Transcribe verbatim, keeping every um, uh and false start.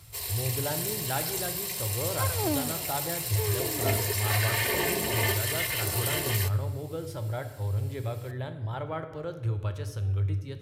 मोगलांनी लागीं लागीं सगळो राजपुताना ताब्यांत घेतल्या उपरांत मारवाडचो मुमताजाच राठोडान निमाणो मोगल सम्राट औरंगजेबा कडल्यान मारवाड परत घेवपाचें संघटीत यत्न